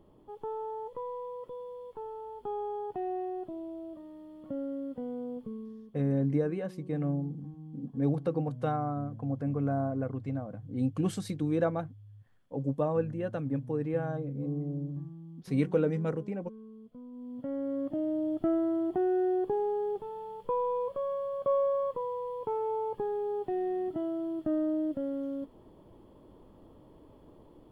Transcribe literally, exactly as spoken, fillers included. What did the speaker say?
Eh, el día a día, así que no me gusta cómo está, cómo tengo la, la rutina ahora. E incluso si tuviera más ocupado el día, también podría eh, seguir con la misma rutina.